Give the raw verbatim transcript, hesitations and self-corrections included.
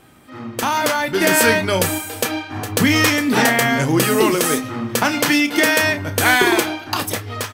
All right, Busy then. Signal. We in here. And who you rolling with? And P K.